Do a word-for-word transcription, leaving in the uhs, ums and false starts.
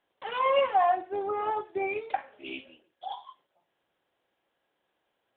I have the world, baby.